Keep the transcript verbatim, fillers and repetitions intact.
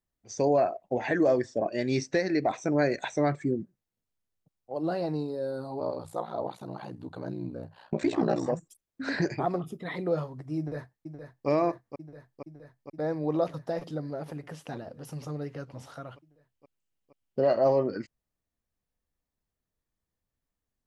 بس هو هو حلو قوي الصراحه، يعني يستاهل يبقى احسن واحد، احسن واحد فيهم. والله يعني آه، هو الصراحة هو أحسن واحد، وكمان آه، هم مفيش عملوا منافسه برضه. اصلا. عملوا فكرة حلوة وجديدة، ايه ده ايه اه. ده ايه ده ايه ده فاهم. واللقطة بتاعت لما قفل الكاست على باسم سمرة دي كانت مسخرة. لا هو